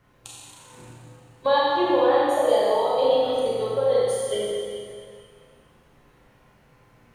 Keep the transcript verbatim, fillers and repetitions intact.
McKibben se graduó en el Instituto de St.